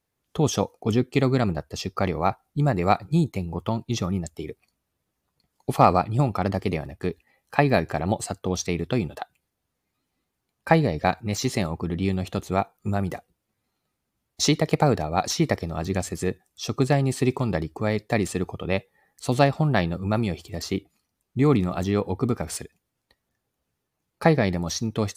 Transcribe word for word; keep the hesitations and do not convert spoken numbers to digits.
当初 ごじゅっキログラム だった出荷量は今では にてんごトン以上になっている。オファーは日本からだけではなく、海外からも殺到しているというのだ。海外が熱視線を送る理由の一つは旨味だ。椎茸パウダーは椎茸の味がせず、食材にすり込んだり加えたりすることで、素材本来の旨味を引き出し、料理の味を奥深くする。海外でも浸透し